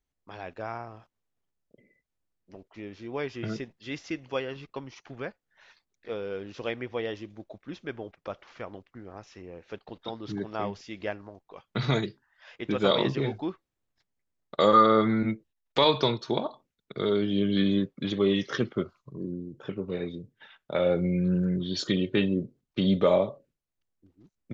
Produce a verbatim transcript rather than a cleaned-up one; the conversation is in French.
Malaga. Donc, euh, j'ai ouais, j'ai essayé, j'ai essayé de voyager comme je pouvais. Euh, j'aurais aimé voyager beaucoup plus, mais bon, on peut pas tout faire non plus, hein. C'est, euh, faut être content de ce qu'on a Exactement. aussi également, quoi. Oui, Et c'est toi, t'as ça, ok. voyagé beaucoup? Euh, Pas autant que toi. Euh, j'ai j'ai- j'ai voyagé très peu. J'ai très peu voyagé. Euh, j'ai- ce que j'ai fait, les Pays-Bas, Mhm.